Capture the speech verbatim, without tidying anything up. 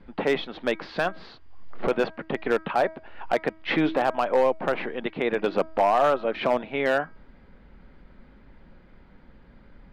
representations make sense for this particular type. I could choose to have my oil pressure indicated as a bar, as I've shown here.